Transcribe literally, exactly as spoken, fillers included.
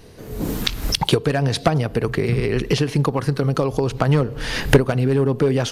que opera en España, pero que es el cinco por ciento del mercado del juego español, pero que a nivel europeo ya